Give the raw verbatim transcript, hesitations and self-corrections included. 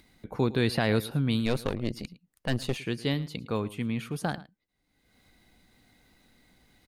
库对下游村民有所预警，但其时间仅够居民疏散。